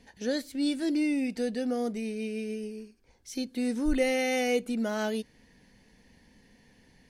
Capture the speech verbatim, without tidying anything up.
Je suis venu te demander si tu voulais t'y marier.